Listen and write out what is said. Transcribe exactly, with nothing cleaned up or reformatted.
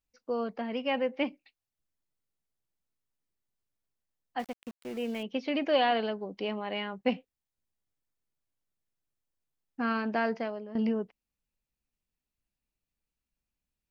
इसको तहरी क्या देते हैं? अच्छा खिचड़ी नहीं, खिचड़ी तो यार अलग होती है हमारे यहाँ पे। हाँ दाल चावल वाली होती